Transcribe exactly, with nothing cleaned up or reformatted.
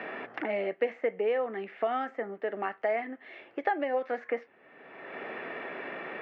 é, percebeu na infância, no útero materno, e também outras questões